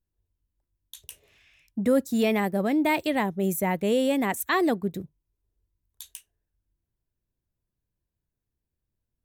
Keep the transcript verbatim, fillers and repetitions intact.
Doki yana gaban da'ira mai zagaye yana tsala gudu.